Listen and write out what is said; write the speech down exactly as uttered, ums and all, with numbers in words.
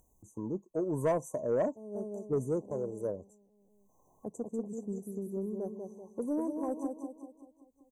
düşündük. O uzarsa eğer evet. Geceye kalırız evet. Çok iyi düşünmüşsünüz. O zaman takip